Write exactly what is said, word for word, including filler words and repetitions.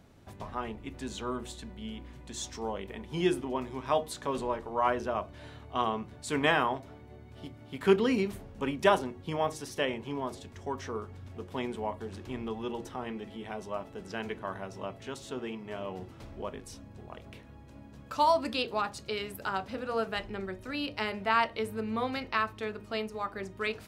behind. It deserves to be destroyed, and he is the one who helps Kozilek rise up. Um, so now he, he could leave, but he doesn't. He wants to stay, and he wants to torture the Planeswalkers in the little time that he has left, that Zendikar has left, just so they know what it's like. Call of the Gatewatch is uh, pivotal event number three, and that is the moment after the Planeswalkers break